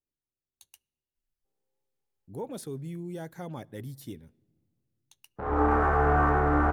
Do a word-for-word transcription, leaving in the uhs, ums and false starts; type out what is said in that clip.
Goma sau biyu ya kama ɗari kenan.